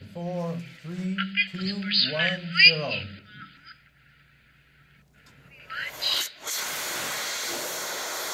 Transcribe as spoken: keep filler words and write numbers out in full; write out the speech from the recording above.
Four, three, two, one, zero.